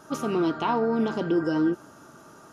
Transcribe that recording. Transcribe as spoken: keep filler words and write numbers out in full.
sa mga tao nakadugang